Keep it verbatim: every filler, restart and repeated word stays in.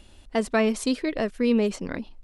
as by a secret of Freemasonry.